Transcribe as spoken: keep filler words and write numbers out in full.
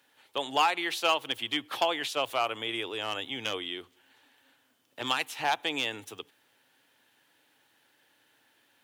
Don't lie to yourself, and if you do, call yourself out immediately on it. You know you. Am I tapping into the